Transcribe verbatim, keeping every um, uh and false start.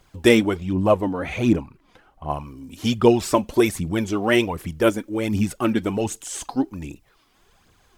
day, whether you love him or hate him. Um, he goes someplace, he wins a ring, or if he doesn't win, he's under the most scrutiny.